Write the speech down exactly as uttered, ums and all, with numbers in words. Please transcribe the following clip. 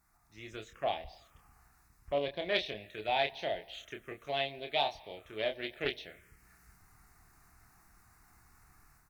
Jesus Christ, for the commission to thy church to proclaim the gospel to every creature,